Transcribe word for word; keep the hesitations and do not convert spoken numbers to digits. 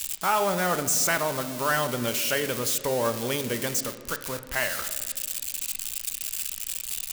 I went out and sat on the ground in the shade of the store and leaned against a prickly pear.